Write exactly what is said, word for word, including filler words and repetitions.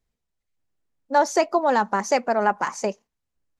No sé cómo la pasé, pero la pasé.